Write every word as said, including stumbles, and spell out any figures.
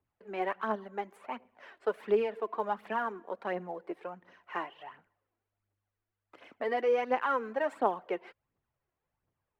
mer allmänt sätt, så fler får komma fram och ta emot ifrån Herren. Men när det gäller andra saker,